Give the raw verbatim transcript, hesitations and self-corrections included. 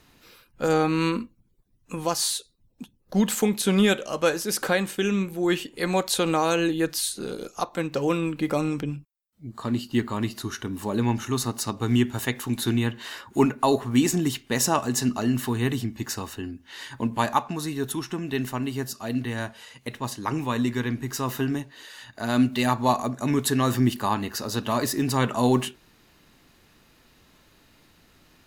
ähm, was gut funktioniert, aber es ist kein Film, wo ich emotional jetzt äh, up and down gegangen bin. Kann ich dir gar nicht zustimmen. Vor allem am Schluss hat es bei mir perfekt funktioniert und auch wesentlich besser als in allen vorherigen Pixar-Filmen. Und bei Up muss ich dir zustimmen, den fand ich jetzt einen der etwas langweiligeren Pixar-Filme. Ähm, der war emotional für mich gar nichts. Also da ist Inside Out